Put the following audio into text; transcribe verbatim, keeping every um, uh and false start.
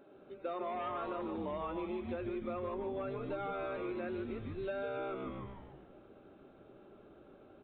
افترى على الله الكذب وهو يدعى إلى الإسلام